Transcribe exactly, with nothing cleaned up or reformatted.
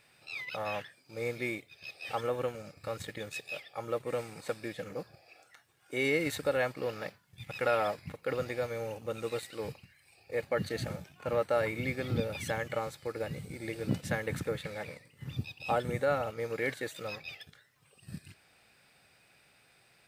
Mainly Amalapuram constituency Amalapuram sub డివిజన్లో ఏ ఏ ఇసుక ర్యాంపులు ఉన్నాయి అక్కడ పక్కడబందిగా మేము బందోబస్తులు ఏర్పాటు చేసాము. తర్వాత ఇల్లీగల్ శాండ్ ట్రాన్స్పోర్ట్ కానీ ఇల్లీగల్ శాండ్ ఎక్స్కవేషన్ కానీ వాళ్ళ మీద మేము రేడ్ చేస్తున్నాము.